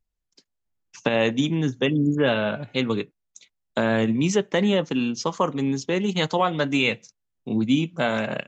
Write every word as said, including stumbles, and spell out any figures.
فدي بالنسبه لي ميزه حلوه جدا. آه، الميزه التانيه في السفر بالنسبه لي هي طبعا الماديات. ودي